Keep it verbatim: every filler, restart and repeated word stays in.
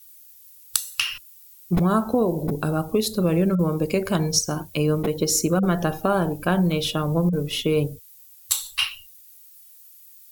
Omwaka ogu abakristo bariyo nibombeka ekanisa eyombekyesiibwe amatafaari kandi neshangwa omuri Bushenyi.